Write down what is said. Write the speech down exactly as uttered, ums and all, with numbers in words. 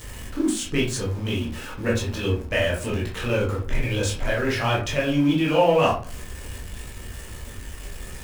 Who speaks of me, wretched little barefooted clerk of penniless parish? I tell you, eat it all up.